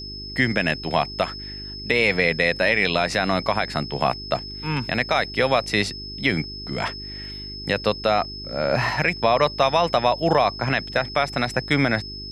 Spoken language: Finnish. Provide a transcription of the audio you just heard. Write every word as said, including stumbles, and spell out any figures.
kymmenentuhatta D V D:tä, erilaisia noin kahdeksantuhatta. Mm. Ja ne kaikki ovat siis jynkkyä. Ja tota, Ritva odottaa valtava urakka. Hänen pitäisi päästä näistä kymmenestä